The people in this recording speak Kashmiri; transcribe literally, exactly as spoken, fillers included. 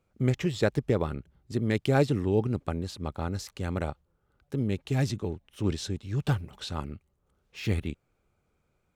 مےٚ چھ زیتہٕ پیوان ز مےٚ کیٛاز لوگ نہٕ پننس مکانس کیمرا تہٕ مےٚ کیٛاز گوٚو ژُورِ سۭتۍ یوٗتاہ نقصان؟ (شہری)